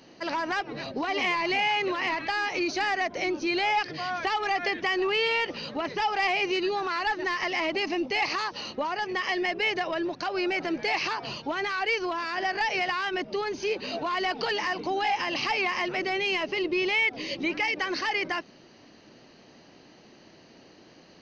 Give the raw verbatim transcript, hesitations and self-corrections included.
الغضب والإعلان وإعطاء إشارة انطلاق ثورة التنوير. والثورة هذه اليوم عرضنا الأهداف متاعها وعرضنا المبادئ والمقومات متاعها ونعرضها على الرأي العام التونسي وعلى كل القوى الحية المدنية في البلاد لكي تنخرط